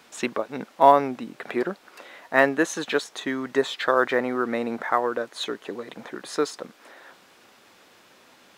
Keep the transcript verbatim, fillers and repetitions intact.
C button on the computer, and this is just to discharge any remaining power that's circulating through the system.